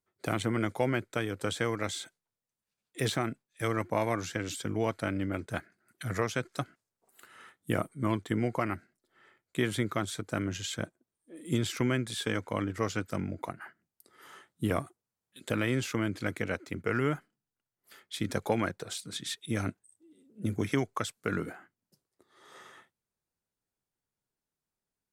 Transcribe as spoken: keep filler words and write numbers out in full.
Tämä on semmoinen kometta, jota seurasi E S A:n Euroopan avaruusjärjestön luotaja nimeltä Rosetta. Ja me oltiin mukana Kirsin kanssa tämmöisessä instrumentissa, joka oli Rosetan mukana. Ja tällä instrumentilla kerättiin pölyä siitä kometasta, siis ihan niin kuin hiukkaspölyä.